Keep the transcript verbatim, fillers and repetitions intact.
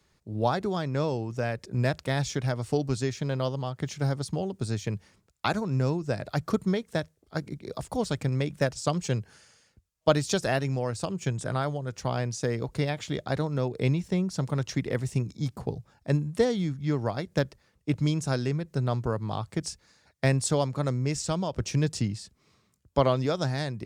Why do I know that net gas should have a full position and other markets should have a smaller position? I don't know that. I could make that. I, of course, I can make that assumption, but it's just adding more assumptions. And I want to try and say, okay, actually, I don't know anything, so I'm going to treat everything equal. And there you, you're right that it means I limit the number of markets. And so I'm going to miss some opportunities. But on the other hand,